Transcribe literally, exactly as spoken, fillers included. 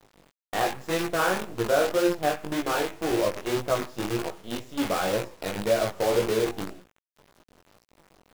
At the same time, developers have to be mindful of income ceiling of E C buyers and their affordability.